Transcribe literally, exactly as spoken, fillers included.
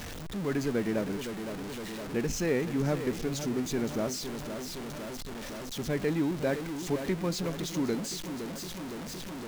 What is a weighted average? Let us say you have different students in a class. So if I tell you that forty percent of the students